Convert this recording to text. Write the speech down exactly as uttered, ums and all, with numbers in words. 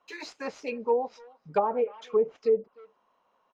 just the singles got it twisted.